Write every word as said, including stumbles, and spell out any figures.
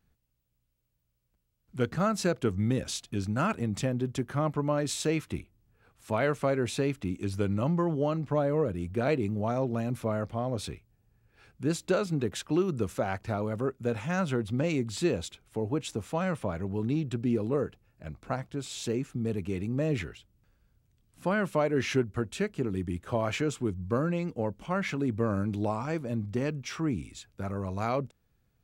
The concept of mist is not intended to compromise safety. Firefighter safety is the number one priority guiding wildland fire policy. This doesn't exclude the fact, however, that hazards may exist for which the firefighter will need to be alert and practice safe mitigating measures. Firefighters should particularly be cautious with burning or partially burned live and dead trees that are allowed